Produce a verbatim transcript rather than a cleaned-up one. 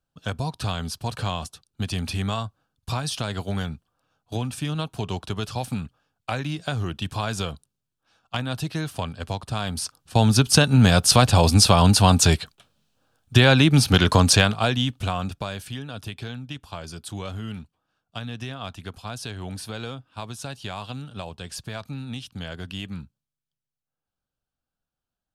Epoch Times Podcast mit dem Thema Preissteigerungen. Rund vierhundert Produkte betroffen. Aldi erhöht die Preise. Ein Artikel von Epoch Times vom siebzehnten März zweitausendzweiundzwanzig. Der Lebensmittelkonzern Aldi plant bei vielen Artikeln die Preise zu erhöhen. Eine derartige Preiserhöhungswelle habe es seit Jahren laut Experten nicht mehr gegeben.